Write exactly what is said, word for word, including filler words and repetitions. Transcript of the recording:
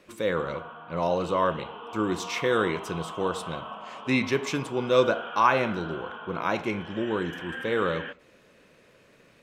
Pharaoh and all his army, through his chariots and his horsemen. The Egyptians will know that I am the Lord when I gain glory through Pharaoh